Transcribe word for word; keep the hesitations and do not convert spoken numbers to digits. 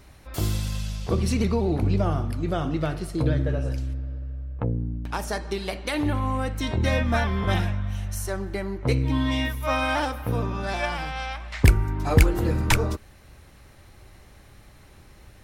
Okay, see the go. Leave him, leave him, leave him. Just say you don't enter that side. I said to let them know what it did, mama. Some them taking me for a fool. I will love.